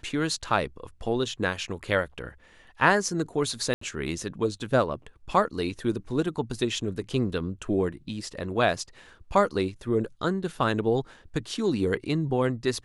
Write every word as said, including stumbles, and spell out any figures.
purest type of Polish national character, as in the course of centuries it was developed partly through the political position of the kingdom toward east and west, partly through an undefinable, peculiar inborn disposition